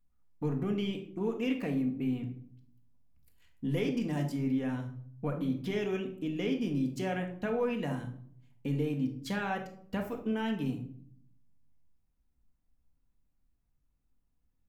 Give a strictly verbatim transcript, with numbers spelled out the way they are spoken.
ɓurdundi ɗuuɗirka yimɓe. Leydi Nigeria waɗi keerol e leydi Niger ta woyla e leydi Chad ta fuɗnaange.